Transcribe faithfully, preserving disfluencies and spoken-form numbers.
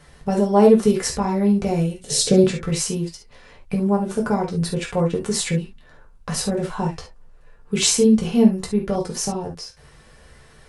By the light of the expiring day, the stranger perceived, in one of the gardens which bordered the street, a sort of hut, which seemed to him to be built of sods.